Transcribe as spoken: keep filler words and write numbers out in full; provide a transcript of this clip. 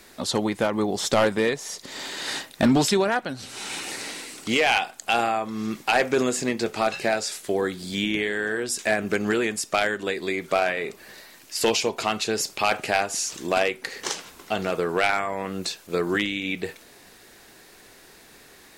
So we thought we will start this, and we'll see what happens. Yeah, um, I've been listening to podcasts for years and been really inspired lately by social conscious podcasts like Another Round, The Read,